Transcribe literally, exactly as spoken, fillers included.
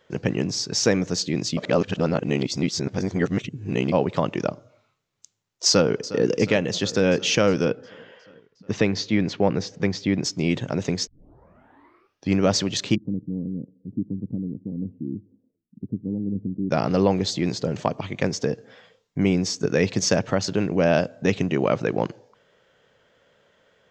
opinions. It's the same with the students you together, which have done that, and only students in the person can give permission. Oh, we can't do that. So, so again, it's just to show that the things students want, the things students need, and the things the university will just keep on ignoring it and keep on pretending it's not an issue, because the longer they can do that and the longer students don't fight back against it means that they can set a precedent where they can do whatever they want.